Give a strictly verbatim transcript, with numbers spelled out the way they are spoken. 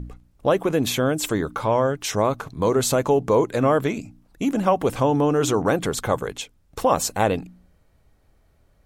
Like with insurance for your car, truck, motorcycle, boat, and R V. Even help with homeowners or renters coverage. Plus, add an